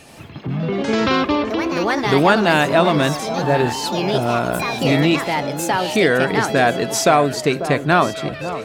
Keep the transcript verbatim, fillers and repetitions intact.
The one, the one uh, element that is uh, unique here is that it's solid-state technology.